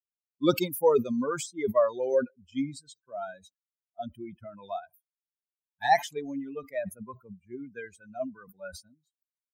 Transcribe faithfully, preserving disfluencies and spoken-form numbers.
looking for the mercy of our Lord Jesus Christ unto eternal life. Actually, when you look at the book of Jude, there's a number of lessons.